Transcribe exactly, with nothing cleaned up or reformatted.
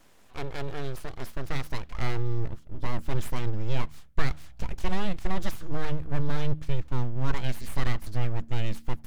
and, and, and it's, it's fantastic, um, by finish the end of the year. But can I can I just re- remind people what it is you set out to do with those fifty